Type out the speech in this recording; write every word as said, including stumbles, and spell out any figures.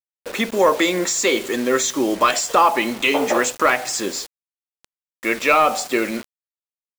People are being safe in their school by stopping dangerous practices. Good job, student.